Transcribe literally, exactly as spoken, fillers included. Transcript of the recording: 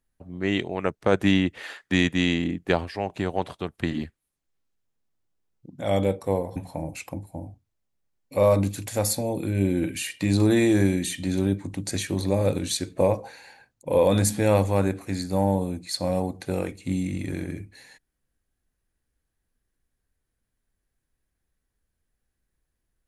mais on n'a pas des, des, des, d'argent qui rentre dans le pays. Ah, d'accord, je comprends, je comprends. Ah, de toute façon, euh, je suis désolé, euh, je suis désolé pour toutes ces choses-là. euh, je sais pas. Euh, on espère avoir des présidents euh, qui sont à la hauteur et qui euh,